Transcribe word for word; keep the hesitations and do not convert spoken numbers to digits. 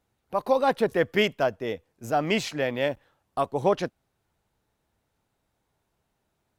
Pa koga ćete pitati za mišljenje ako hoćete